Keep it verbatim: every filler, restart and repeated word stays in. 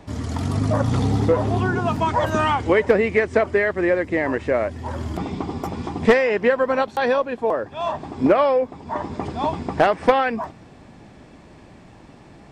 Hold her to the fucking rock. Wait till he gets up there for the other camera shot. Okay, have you ever been up Sky Hill before? No. No? No. Have fun.